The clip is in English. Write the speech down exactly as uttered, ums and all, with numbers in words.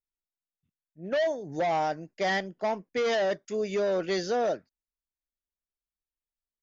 No one can compare to your results.